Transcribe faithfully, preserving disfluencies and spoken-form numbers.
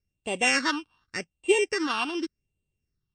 तदाहम् अत्यन्तम् आनन्दितः